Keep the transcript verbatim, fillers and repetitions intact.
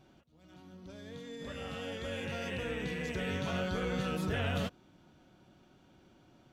When I lay, when I lay my burdens down.